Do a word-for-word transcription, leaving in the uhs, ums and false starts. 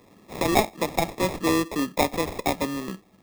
Select the fastest way to Duchess Avenue.